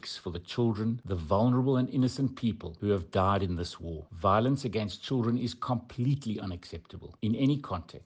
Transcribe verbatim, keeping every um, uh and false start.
for the children, the vulnerable and innocent people who have died in this war. Violence against children is completely unacceptable in any context.